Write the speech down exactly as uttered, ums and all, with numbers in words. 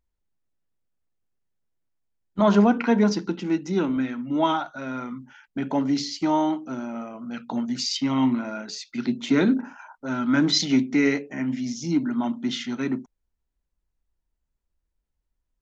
Non, je vois très bien ce que tu veux dire, mais moi, euh, mes convictions, euh, mes convictions euh, spirituelles, euh, même si j'étais invisible, m'empêcheraient de